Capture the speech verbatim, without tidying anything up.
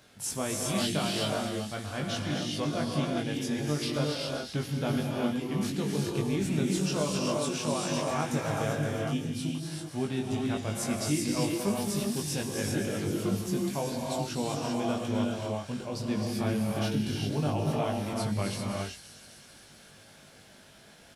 zwei G-Stadien beim Heimspiel am Sonntag gegen den F C Ingolstadt dürfen damit nur geimpfte und genesene Zuschauerinnen und Zuschauer eine Karte erwerben. Im Gegenzug wurde die Kapazität auf fünfzig Prozent erhöht, also fünfzehntausend Zuschauer am Millantor, und außerdem fallen bestimmte Corona-Auflagen, wie zum Beispiel